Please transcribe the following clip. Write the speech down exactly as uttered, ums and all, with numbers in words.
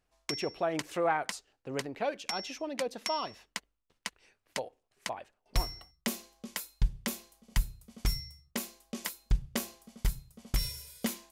which you're playing throughout the rhythm coach, I just want to go to five. Four, five, one.